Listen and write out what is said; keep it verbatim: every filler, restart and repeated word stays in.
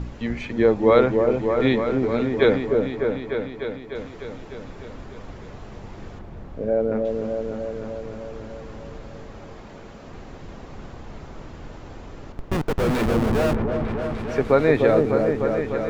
E eu cheguei agora. Ei, Ser planejado, né?